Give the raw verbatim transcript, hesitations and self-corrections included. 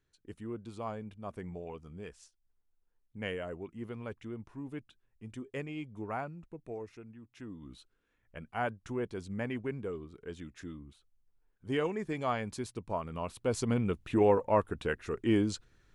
if you had designed nothing more than this. Nay, I will even let you improve it into any grand proportion you choose, and add to it as many windows as you choose. The only thing I insist upon in our specimen of pure architecture is,